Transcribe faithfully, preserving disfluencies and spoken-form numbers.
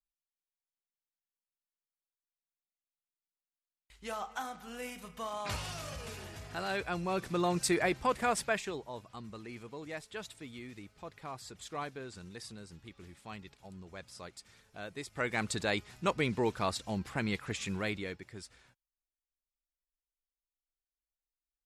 You're unbelievable. Hello and welcome along to a podcast special of Unbelievable. Yes, just for you, the podcast subscribers and listeners and people who find it on the website. Uh, this programme today not being broadcast on Premier Christian Radio because